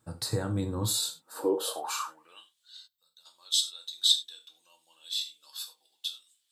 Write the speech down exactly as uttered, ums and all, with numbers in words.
Terminus Volkshochschule war damals allerdings in der Donaumonarchie noch verboten.